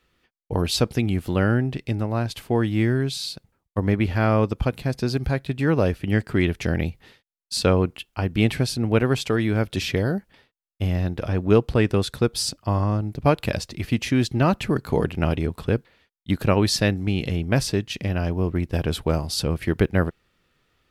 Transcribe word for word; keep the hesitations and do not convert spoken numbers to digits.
or something you've learned in the last four years, or maybe how the podcast has impacted your life and your creative journey. So I'd be interested in whatever story you have to share, and I will play those clips on the podcast. If you choose not to record an audio clip, you can always send me a message and I will read that as well. So if you're a bit nervous,